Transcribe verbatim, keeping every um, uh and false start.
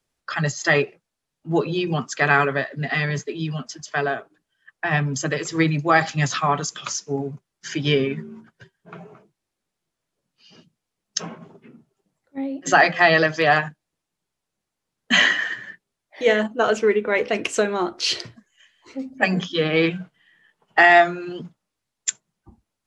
kind of state what you want to get out of it and the areas that you want to develop, um, so that it's really working as hard as possible for you. Great. Is that okay, Olivia? Yeah, that was really great. Thank you so much. Thank you. Um,